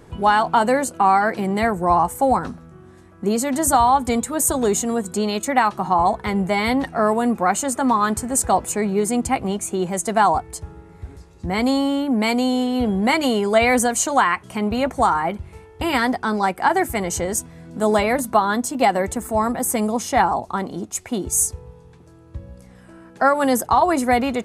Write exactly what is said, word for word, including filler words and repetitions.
while others are in their raw form. These are dissolved into a solution with denatured alcohol, and then Erwin brushes them onto the sculpture using techniques he has developed. Many, many, many layers of shellac can be applied, and unlike other finishes, the layers bond together to form a single shell on each piece. Erwin is always ready to